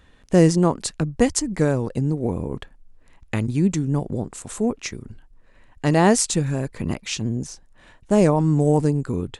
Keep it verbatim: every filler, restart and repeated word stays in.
There's not a better girl in the world, and you do not want for fortune. And as to her connections, they are more than good.